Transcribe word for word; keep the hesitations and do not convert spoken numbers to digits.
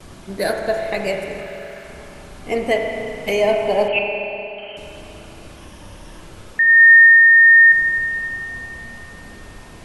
دي اكتر حاجات. انت هي اكتر اكتر